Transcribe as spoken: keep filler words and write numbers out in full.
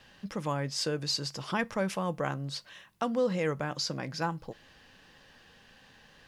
provides services to high-profile brands, and we'll hear about some examples.